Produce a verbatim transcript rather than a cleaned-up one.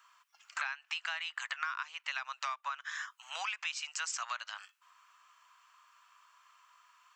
क्रांतिकारी घटना आहे, त्याला म्हणतो आपण मूलपेशींचं संवर्धन.